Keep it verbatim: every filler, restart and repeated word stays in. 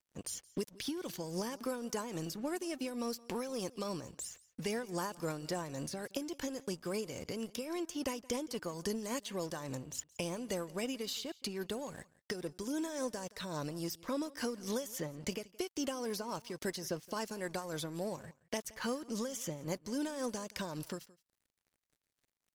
With beautiful lab-grown diamonds worthy of your most brilliant moments. Their lab-grown diamonds are independently graded and guaranteed identical to natural diamonds. And they're ready to ship to your door. Go to Blue Nile dot com and use promo code LISTEN to get fifty dollars off your purchase of five hundred dollars or more. That's code LISTEN at Blue Nile dot com for